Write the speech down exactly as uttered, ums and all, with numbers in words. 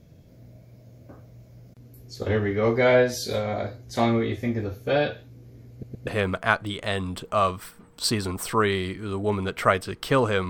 So here we go, guys. Uh, tell me what you think of the fit. Him at the end of season three, the woman that tried to kill him